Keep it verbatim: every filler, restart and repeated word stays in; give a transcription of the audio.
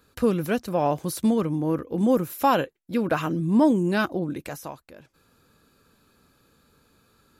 pulvret var hos mormor och morfar gjorde han många olika saker.